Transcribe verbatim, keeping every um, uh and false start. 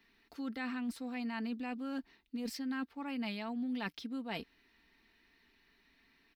दुखु दाहां सहायनानैब्लाबो नेर्सोना फरायनायाव मुं लाखिबोबाय।